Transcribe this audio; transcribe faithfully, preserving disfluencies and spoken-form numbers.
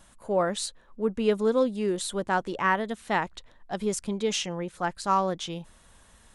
course, would be of little use without the added effect of his condition reflexology.